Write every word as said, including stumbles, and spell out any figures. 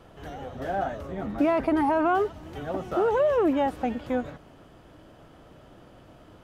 Yeah, I see them. Yeah, can I have them? The other side. Woohoo! Yes, thank you.